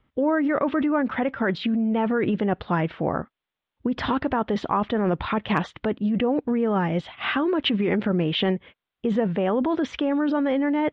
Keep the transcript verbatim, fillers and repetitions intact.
Or you're overdue on credit cards you never even applied for. We talk about this often on the podcast, but you don't realize how much of your information is available to scammers on the internet